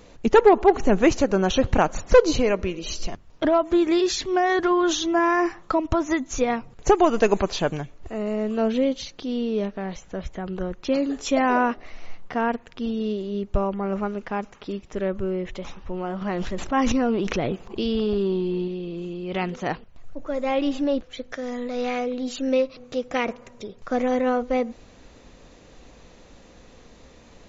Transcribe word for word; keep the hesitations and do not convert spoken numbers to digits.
I to było punktem wyjścia do naszych prac. Co dzisiaj robiliście? Robiliśmy różne kompozycje. Co było do tego potrzebne? Yy, nożyczki, jakaś coś tam do cięcia, kartki i pomalowane kartki, które były wcześniej pomalowane przez panią i klej. I ręce. Układaliśmy i przyklejaliśmy takie kartki kolorowe.